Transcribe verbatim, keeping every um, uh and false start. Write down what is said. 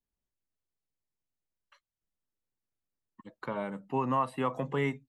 Cara, pô, nossa, eu acompanhei